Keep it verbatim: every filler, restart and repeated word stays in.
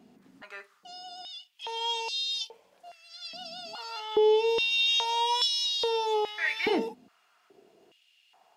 and go. Very good.